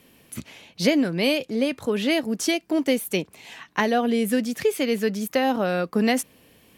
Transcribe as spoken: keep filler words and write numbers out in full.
J'ai nommé les projets routiers contestés. Alors les auditrices et les auditeurs euh, connaissent